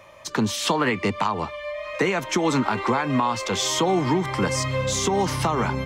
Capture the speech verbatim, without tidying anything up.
consolidate their power. They have chosen a Grand Master so ruthless, so thorough,